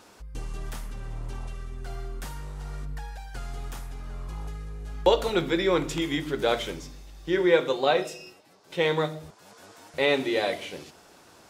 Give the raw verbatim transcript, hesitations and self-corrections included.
Welcome to Video and T V Productions. Here we have the lights, camera, and the action.